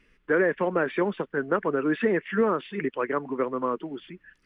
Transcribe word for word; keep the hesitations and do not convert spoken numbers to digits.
de l'information, certainement, puis on a réussi à influencer les programmes gouvernementaux aussi.